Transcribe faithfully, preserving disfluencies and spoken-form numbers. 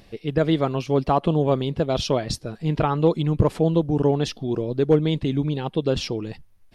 ed avevano svoltato nuovamente verso est, entrando in un profondo burrone scuro, debolmente illuminato dal sole.